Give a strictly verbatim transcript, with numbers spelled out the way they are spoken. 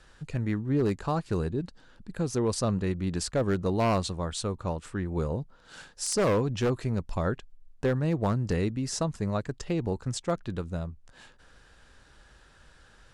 can be really calculated because there will someday be discovered the laws of our so-called free will. So, joking apart, there may one day be something like a table constructed of them.